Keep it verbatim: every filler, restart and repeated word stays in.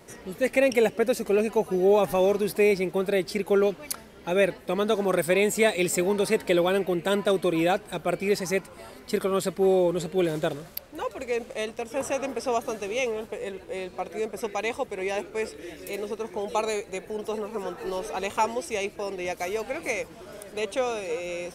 ¿Ustedes creen que el aspecto psicológico jugó a favor de ustedes y en contra de Círculo? A ver, tomando como referencia el segundo set que lo ganan con tanta autoridad, a partir de ese set Círculo no se pudo, no se pudo levantar, ¿no? No, porque el tercer set empezó bastante bien, ¿no? el, el partido empezó parejo, pero ya después eh, nosotros con un par de, de puntos nos, nos alejamos y ahí fue donde ya cayó. Creo que, de hecho, eh,